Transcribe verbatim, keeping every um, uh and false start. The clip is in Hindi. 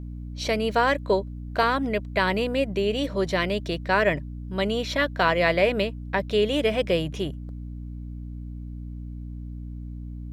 शनिवार को, काम निपटाने में देरी हो जाने के कारण, मनीषा कार्यालय में, अकेली रह गई थी.